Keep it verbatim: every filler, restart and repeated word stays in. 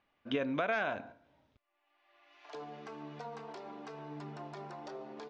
bagian barat.